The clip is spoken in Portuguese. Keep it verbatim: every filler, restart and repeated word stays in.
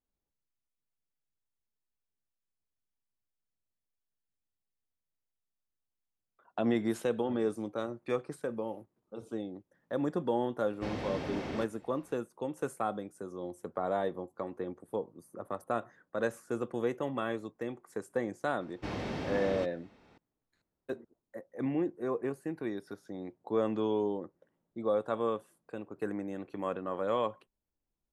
Amiga, isso é bom mesmo, tá? Pior que isso é bom. Assim, é muito bom estar junto, óbvio. Mas quando vocês, como vocês sabem que vocês vão separar e vão ficar um tempo fo- afastar, parece que vocês aproveitam mais o tempo que vocês têm, sabe? É, é, é muito, eu, eu sinto isso, assim, quando. Igual eu tava ficando com aquele menino que mora em Nova York.